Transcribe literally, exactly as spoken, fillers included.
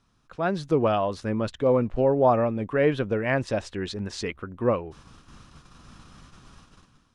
cleansed the wells, they must go and pour water on the graves of their ancestors in the sacred grove.